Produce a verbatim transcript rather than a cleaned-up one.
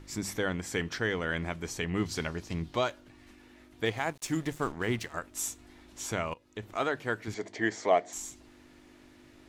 since they're in the same trailer and have the same moves and everything, but they had two different rage arts. So if other characters with two slots